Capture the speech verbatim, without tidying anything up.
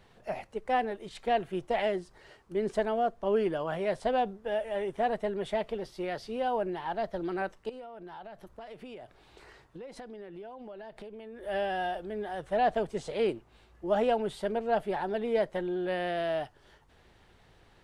احتكان الإشكال في تعز من سنوات طويلة، وهي سبب إثارة المشاكل السياسية والنعرات المناطقية والنعرات الطائفية، ليس من اليوم ولكن من من ثلاثة وتسعين، وهي مستمرة في عملية